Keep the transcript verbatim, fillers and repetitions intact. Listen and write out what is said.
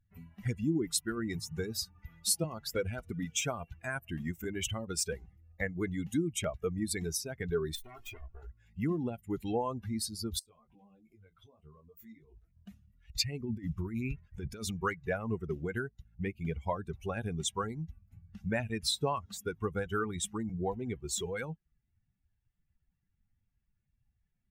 Have you experienced this? Stalks that have to be chopped after you finished harvesting. And when you do chop them using a secondary stalk chopper, you're left with long pieces of stalk lying in a clutter on the field. Tangled debris that doesn't break down over the winter, making it hard to plant in the spring? Matted stalks that prevent early spring warming of the soil?